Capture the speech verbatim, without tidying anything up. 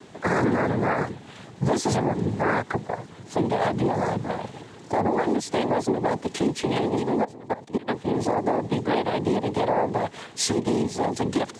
This is remarkable from the idea that I understand wasn't about the teaching and even about the interviews, although it'd be a great idea to get all the C Ds as a gift